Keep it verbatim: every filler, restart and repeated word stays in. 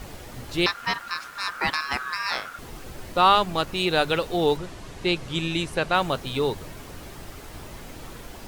ਜੇ ਤਾਂ ਮਤੀ ਰਗੜ ਹੋग ते गिल्ली सतह मती होग।